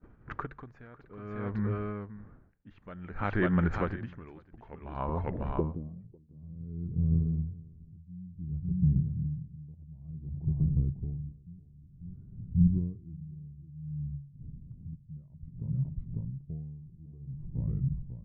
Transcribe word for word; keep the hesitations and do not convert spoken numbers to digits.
Konzert, Konzert, ähm, ich meine, hatte eben meine zweite nicht mehr losbekommen habe. habe. Lieber in mit mehr Abstand, Abstand von oder im Freien, Freien.